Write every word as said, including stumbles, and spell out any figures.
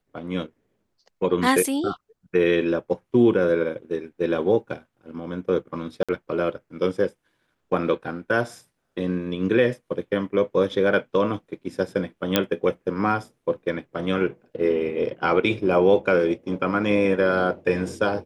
español, por un ¿Ah, tema sí? de la postura de la, de- de la boca al momento de pronunciar las palabras. Entonces, cuando cantás en inglés, por ejemplo, podés llegar a tonos que quizás en español te cuesten más, porque en español eh, abrís la boca de distinta manera, tensás